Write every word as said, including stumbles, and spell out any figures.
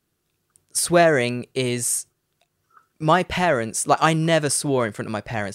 swearing is... My parents... Like, I never swore in front of my parents.